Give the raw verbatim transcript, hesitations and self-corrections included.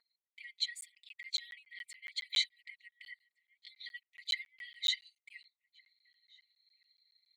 त्यांच्या संगीताच्या आणि नाचण्याच्या क्षमतेबद्दल आम्हाला प्रचंड आशा होत्या.